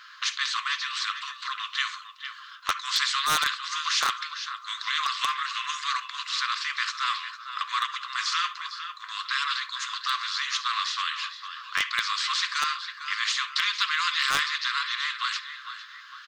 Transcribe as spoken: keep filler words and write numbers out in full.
especialmente no setor produtivo. A concessionária FUNCHAP concluiu as obras do novo aeroporto Serafim Bertão, agora muito mais amplo, com modernas e confortáveis instalações. A empresa Socicar investiu trinta milhões de reais e terá direito às